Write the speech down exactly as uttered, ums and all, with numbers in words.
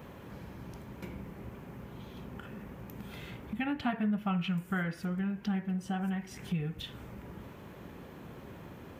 You're going to type in the function first, so we're going to type in seven x cubed